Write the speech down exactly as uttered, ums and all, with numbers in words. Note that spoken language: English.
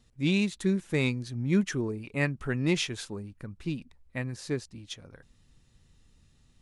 These two things mutually and perniciously compete and assist each other.